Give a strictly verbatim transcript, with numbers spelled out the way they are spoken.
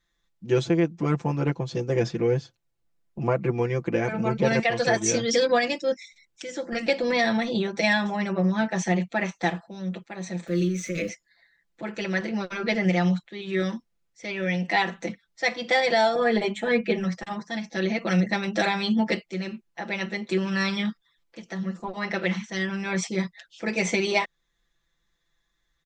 Yo sé que tú al fondo eres consciente que así lo es. Un matrimonio crea Pero porque mucha me encanta, o sea, responsabilidad. si se supone que tú, si se supone que tú me amas y yo te amo y nos vamos a casar es para estar juntos, para ser felices, porque el matrimonio que tendríamos tú y yo sería un encarte. O sea, quita de lado el hecho de que no estamos tan estables económicamente ahora mismo, que tienes apenas veintiún años, que estás muy joven, que apenas estás en la universidad, porque sería